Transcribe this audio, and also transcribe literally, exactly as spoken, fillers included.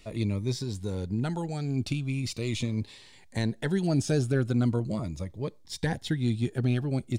Uh, you know, this is the number one T V station, and everyone says they're the number ones. Like, what stats are you? I mean, everyone. It's